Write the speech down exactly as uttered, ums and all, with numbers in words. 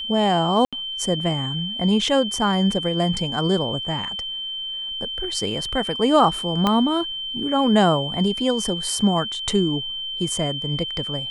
"Well," said Van, and he showed signs of relenting a little at that. "But Percy is perfectly awful, Mamma. You don't know, and he feels so smart, too," he said vindictively.